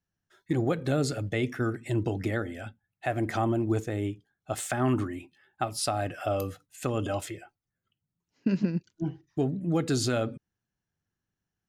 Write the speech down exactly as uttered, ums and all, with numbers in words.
You know, what does a baker in Bulgaria have in common with a, a foundry outside of Philadelphia? Well, what does a